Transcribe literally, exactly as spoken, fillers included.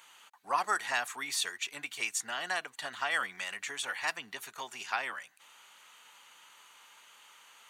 Robert Half research indicates nine out of ten hiring managers are having difficulty hiring.